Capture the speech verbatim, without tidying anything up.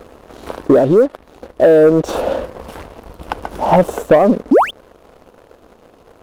we are here and have fun.